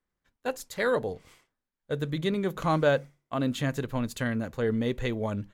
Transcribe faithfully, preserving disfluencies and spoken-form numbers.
That's terrible. At the beginning of combat on enchanted opponent's turn, that player may pay one.